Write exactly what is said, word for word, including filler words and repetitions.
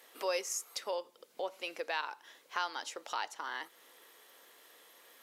boys talk or think about how much reply time